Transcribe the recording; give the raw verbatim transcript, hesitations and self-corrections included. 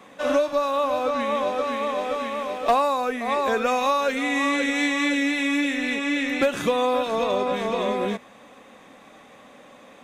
ربابی آی الهی بخوابی